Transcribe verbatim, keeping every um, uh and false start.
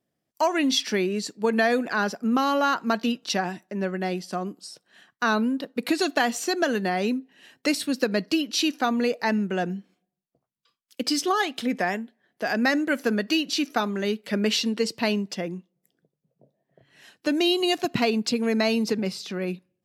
Orange trees were known as Mala Medici in the Renaissance, and because of their similar name, this was the Medici family emblem. It is likely then that a member of the Medici family commissioned this painting. The meaning of the painting remains a mystery,